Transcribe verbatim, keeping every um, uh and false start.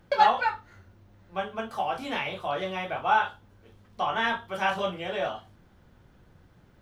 แล้วมันมันขอที่ไหนขอยังไงแบบว่าต่อหน้าประชาชนอย่างเงี้ยเลยเหรอ